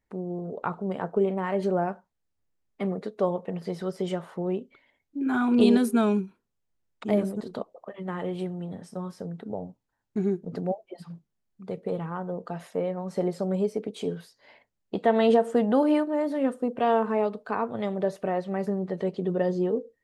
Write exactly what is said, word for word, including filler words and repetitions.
Tipo, a, a culinária de lá é muito top. Não sei se você já foi. Não, Minas não. Minas é muito não. top a culinária de Minas. Nossa, é muito bom. Uhum. Muito bom mesmo. Temperado, o café, nossa, eles são bem receptivos. E também já fui do Rio mesmo, já fui para Arraial do Cabo, né? Uma das praias mais lindas daqui do Brasil.